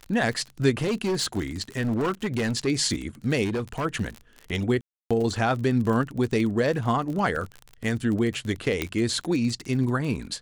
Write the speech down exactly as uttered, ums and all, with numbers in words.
Next, the cake is squeezed and worked against a sieve made of parchment, in which holes have been burnt with a red-hot wire and through which the cake is squeezed in grains.